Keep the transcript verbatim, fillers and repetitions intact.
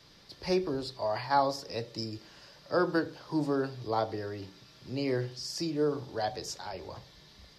papers are housed at the Herbert Hoover Library near Cedar Rapids, Iowa.